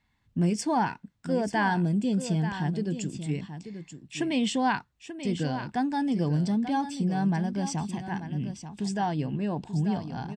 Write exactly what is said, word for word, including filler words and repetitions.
没错啊，各大门店前排队的主角。顺便说啊，这个刚刚那个文章标题呢埋了个小彩蛋，嗯，不知道有没有朋友啊